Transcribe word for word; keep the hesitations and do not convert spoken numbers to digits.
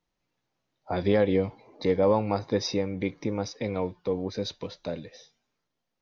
A diario, llegaban más de cien víctimas en autobuses postales.